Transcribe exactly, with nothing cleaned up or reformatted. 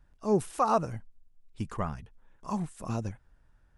"Oh, Father!" he cried. "Oh, Father!"